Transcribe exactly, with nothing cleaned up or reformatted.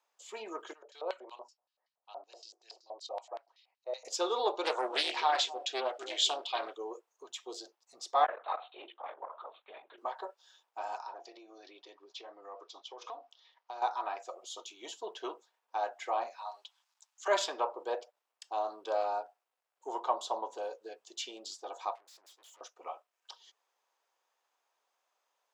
free recruiter tool every month, and this is this month's offering. Uh, it's a little bit of a rehash of a tool I produced some time ago, which was inspired at that stage by work of Glenn Goodmacher uh, and a video that he did with Jeremy Roberts on SourceCon, uh, and I thought it was such a useful tool. Uh, try and freshen it up a bit and uh, overcome some of the, the, the changes that have happened since it was first put out.